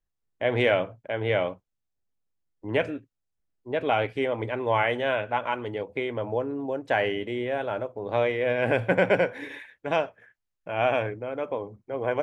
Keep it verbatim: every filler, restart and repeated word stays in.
Em hiểu, em hiểu. nhất nhất là khi mà mình ăn ngoài nhá, đang ăn mà nhiều khi mà muốn muốn chảy đi á, là nó cũng hơi nó, à, nó nó cũng nó cũng hơi